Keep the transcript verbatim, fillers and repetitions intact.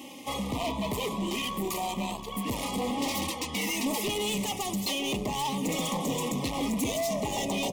Musirika, musirika,